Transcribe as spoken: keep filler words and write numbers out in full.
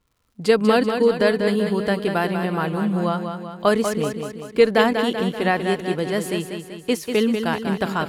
جب مرد کو درد نہیں ہوتا کے بارے میں معلوم ہوا اور اس میں کردار کی انفرادیت کی وجہ سے اس فلم کا انتخاب